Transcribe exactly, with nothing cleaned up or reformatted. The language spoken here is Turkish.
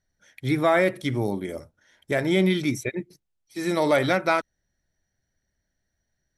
Rivayet gibi oluyor. Yani yenildiyseniz sizin olaylar daha